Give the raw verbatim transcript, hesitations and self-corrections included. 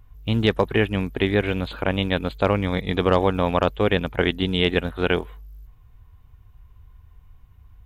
Индия по-прежнему привержена сохранению одностороннего и добровольного моратория на проведение ядерных взрывов.